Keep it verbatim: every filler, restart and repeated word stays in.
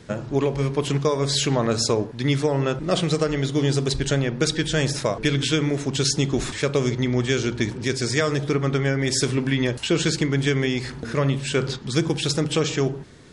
Urlopy wypoczynkowe wstrzymane są, dni wolne. Naszym zadaniem jest głównie zabezpieczenie bezpieczeństwa pielgrzymów, uczestników Światowych Dni Młodzieży, tych diecezjalnych, które będą miały miejsce w Lublinie. Przede wszystkim będziemy ich chronić przed zwykłą przestępczością.